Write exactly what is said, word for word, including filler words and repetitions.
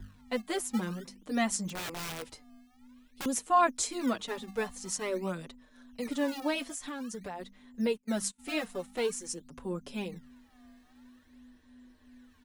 At this moment, the messenger arrived. He was far too much out of breath to say a word, and could only wave his hands about and make the most fearful faces at the poor king.